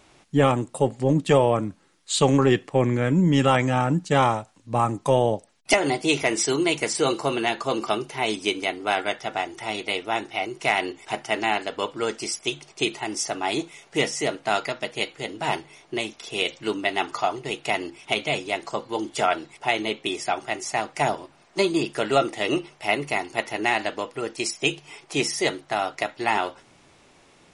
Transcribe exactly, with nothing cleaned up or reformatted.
อย่างครบวงจรทรงฤทธิ์ผลเงินมีรายงานจากบางกอกเจ้าหน้าที่ขั้นสูงในกระทรวงคมนาคมของไทยยืนยันว่ารัฐบาลไทยได้วางแผนการพัฒนาระบบโลจิสติกส์ที่ทันสมัยเพื่อเชื่อมต่อกับประเทศเพื่อนบ้านในเขตลุ่มแม่น้ำของด้วยกันให้ได้อย่างครบวงจรภายในปีสองพันยี่สิบเก้าในนี้ก็รวมถึงแผนการพัฒนาระบบโลจิสติกส์ที่เชื่อมต่อกับลาว